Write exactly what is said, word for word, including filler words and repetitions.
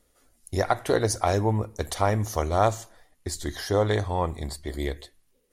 Ihr aktuelles Album "A Time for Love" ist durch Shirley Horn inspiriert.